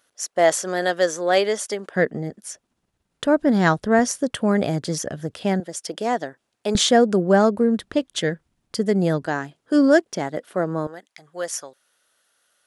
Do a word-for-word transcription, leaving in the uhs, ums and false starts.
specimen of his latest impertinence. Torpenhow thrust the torn edges of the canvas together and showed the well-groomed picture to the Nilghai, who looked at it for a moment and whistled.